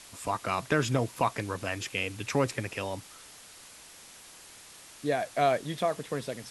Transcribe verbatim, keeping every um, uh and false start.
Fuck up. There's no fucking revenge game. Detroit's gonna kill him. Yeah, uh, you talk for twenty seconds.